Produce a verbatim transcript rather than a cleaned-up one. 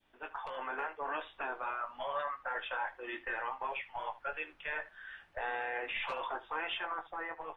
کاملا درسته و ما هم در شهرداری تهران باش موافقیم که شاخص‌های شناسایی با